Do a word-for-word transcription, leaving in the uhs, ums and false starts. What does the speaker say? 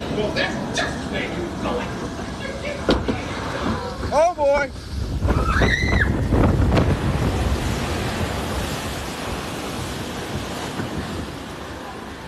Well, that's just where you're going. Oh, boy.